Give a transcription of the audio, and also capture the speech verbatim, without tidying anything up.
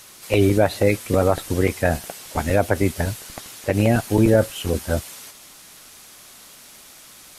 Ell va ser qui va descobrir que, quan era petita, tenia oïda absoluta.